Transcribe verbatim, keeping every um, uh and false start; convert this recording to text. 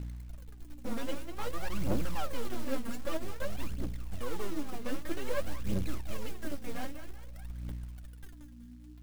உடனே அதுவரை மௌனமாக இருந்த கிறிஸ்தாவின் தந்தை டோடோவுக்கு பல் கிடையாது என்று என்னை திருப்பினார்.